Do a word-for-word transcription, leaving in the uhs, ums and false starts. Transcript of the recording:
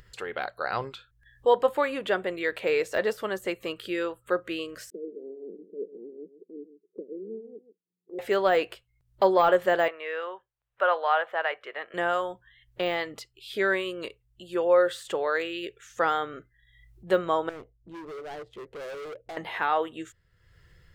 history background. Well, before you jump into your case, I just want to say thank you for being so I feel like a lot of that I knew, but a lot of that I didn't know. And hearing your story from the moment you realized you're gay and how you